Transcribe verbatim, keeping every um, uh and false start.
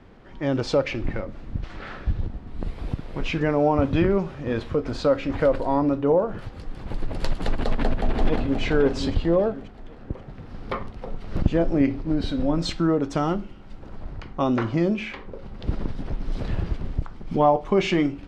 and a suction cup. What you're going to want to do is put the suction cup on the door, making sure it's secure. Gently loosen one screw at a time on the hinge while pushing